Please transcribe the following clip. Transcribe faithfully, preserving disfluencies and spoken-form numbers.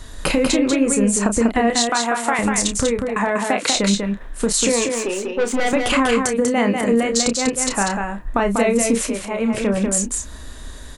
Cogent reasons have been urged by her friends to prove that her affection for Struensee was never carried to the length alleged against her by those who fear her influence.